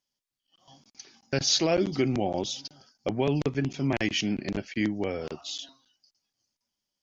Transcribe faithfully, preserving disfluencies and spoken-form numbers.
Their slogan was "A world of information in a few words".